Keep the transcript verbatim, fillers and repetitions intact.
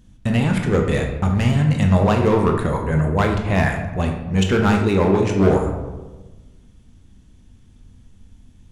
And after a bit, a man in a light overcoat and a white hat, like Mister Knightley always wore,